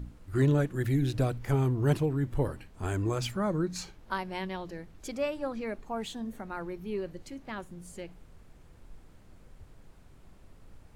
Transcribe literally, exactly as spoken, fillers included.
Greenlight Reviews dot com Rental Report. I'm Les Roberts. I'm Ann Elder. Today you'll hear a portion from our review of the two thousand six